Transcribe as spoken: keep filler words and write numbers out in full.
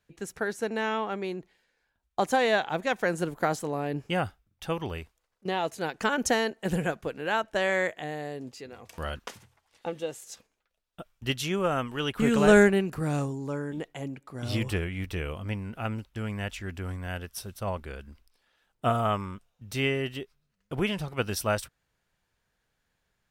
this person now. I mean, I'll tell you, I've got friends that have crossed the line. Yeah, totally. Now it's not content, and they're not putting it out there, and, you know. Right. I'm just... Uh, did you, um, really quick... You learn and grow, learn and grow. You do, you do. I mean, I'm doing that, you're doing that. It's it's all good. Um, did... We didn't talk about this last